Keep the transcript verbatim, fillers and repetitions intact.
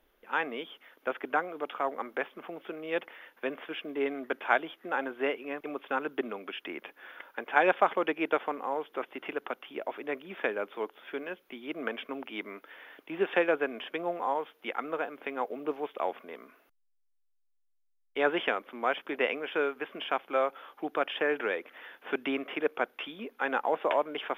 einig, dass Gedankenübertragung am besten funktioniert, wenn zwischen den Beteiligten eine sehr enge emotionale Bindung besteht. Ein Teil der Fachleute geht davon aus, dass die Telepathie auf Energiefelder zurückzuführen ist, die jeden Menschen umgeben. Diese Felder senden Schwingungen aus, die andere Empfänger unbewusst aufnehmen. Ja sicher, zum Beispiel der englische Wissenschaftler Rupert Sheldrake, für den Telepathie eine außerordentlich